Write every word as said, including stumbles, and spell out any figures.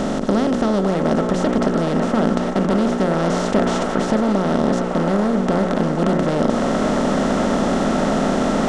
The land fell away rather precipitately in front, and beneath their eyes stretched for several miles a narrow, dark, and wooded vale.